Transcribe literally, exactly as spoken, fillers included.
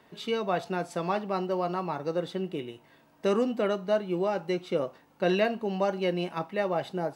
अध्यक्षीय भाषणात समाज बांधवांना मार्गदर्शन केले। तरुण तडफदार युवा अध्यक्ष कल्याण कुंभार यांनी आपल्या भाषणात